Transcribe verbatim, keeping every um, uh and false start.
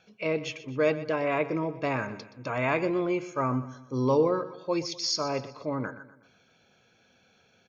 edged red diagonal band diagonally from the lower hoist side corner.